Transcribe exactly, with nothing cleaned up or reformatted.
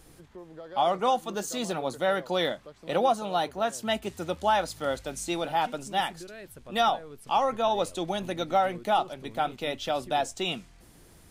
Our goal for the season was very clear. It wasn't like, let's make it to the playoffs first and see what happens next. No, our goal was to win the Gagarin Cup and become K H L's best team.